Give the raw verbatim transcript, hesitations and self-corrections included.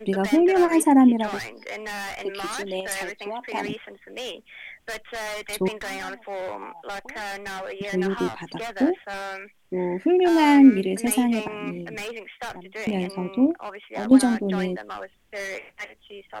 우리가 훌륭한 사람이라고 그 기준에 잘 부합하는 좋은 교육을 받았고 또 훌륭한 일을 세상에 많이 하면서도 어느 정도는